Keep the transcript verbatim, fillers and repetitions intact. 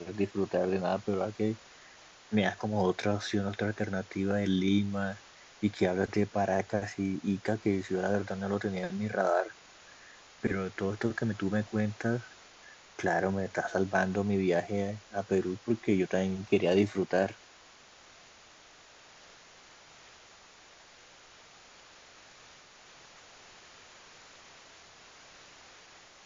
disfrutar de nada, pero a que me das como otra opción, otra alternativa en Lima, y que hablas de Paracas y Ica, que yo la verdad no lo tenía en mi radar, pero todo esto que me, tú me cuentas, claro, me está salvando mi viaje a Perú, porque yo también quería disfrutar.